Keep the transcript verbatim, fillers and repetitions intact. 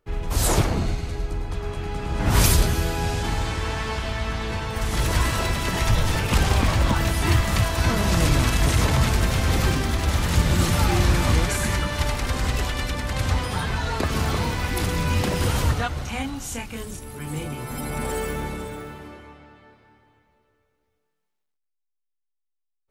Ten seconds remaining.